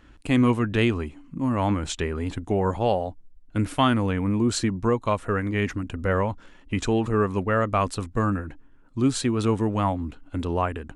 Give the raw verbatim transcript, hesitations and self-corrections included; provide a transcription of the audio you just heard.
came over daily, or almost daily, to Gore Hall, and finally, when Lucy broke off her engagement to Beryl, he told her of the whereabouts of Bernard. Lucy was overwhelmed and delighted.